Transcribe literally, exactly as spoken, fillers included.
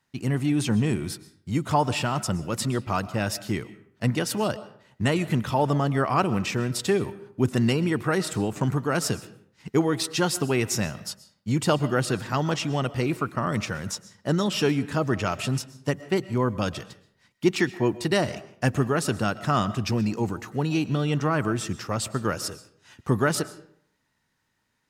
interviews or news, you call the shots on what's in your podcast queue. And guess what? Now you can call them on your auto insurance too, with the Name Your Price tool from Progressive. It works just the way it sounds. You tell Progressive how much you want to pay for car insurance, and they'll show you coverage options that fit your budget. Get your quote today at Progressive dot com to join the over twenty-eight million drivers who trust Progressive. Progressive...